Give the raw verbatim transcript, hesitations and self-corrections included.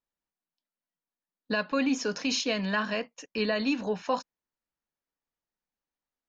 La police autrichienne l'arrête et la livre aux forces.